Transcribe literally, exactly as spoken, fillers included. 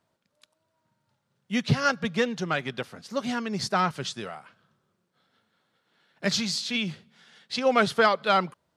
You can't begin to make a difference. Look how many starfish there are. And she, she, she almost felt um,